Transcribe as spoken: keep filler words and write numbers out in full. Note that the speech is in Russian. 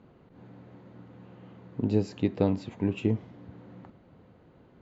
детские танцы включи